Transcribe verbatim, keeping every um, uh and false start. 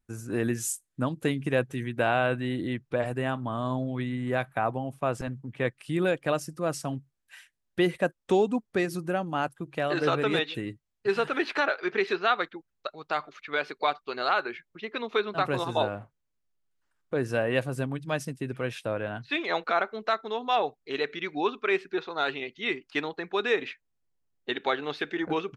Eles não têm criatividade e perdem a mão e acabam fazendo com que aquilo, aquela situação perca todo o peso dramático que ela deveria Exatamente. ter. Exatamente, cara. Eu precisava que o, ta- o taco tivesse quatro toneladas. Por que que não fez um Não taco normal? precisar. Pois é, ia fazer muito mais sentido para a história, né? Sim, é um cara com taco normal. Ele é perigoso pra esse personagem aqui, que não tem poderes. Ele pode não ser perigoso